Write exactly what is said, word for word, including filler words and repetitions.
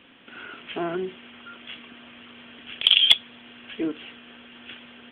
on, shoot.